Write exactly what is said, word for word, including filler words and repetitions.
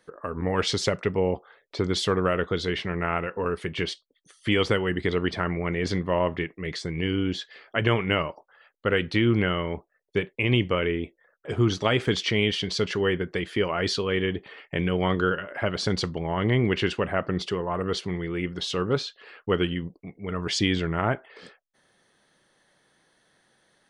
are more susceptible to this sort of radicalization or not, or if it just feels that way because every time one is involved, it makes the news. I don't know. But I do know that anybody whose life has changed in such a way that they feel isolated and no longer have a sense of belonging, which is what happens to a lot of us when we leave the service, whether you went overseas or not.